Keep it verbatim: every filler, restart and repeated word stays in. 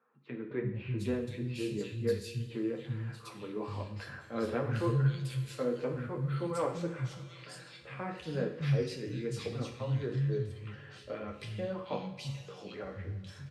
这个对你时间其实也也就业很不友好。呃，咱们说呃，咱们说说回奥斯卡，他现在采取的一个投票方式是，呃，偏好投票制。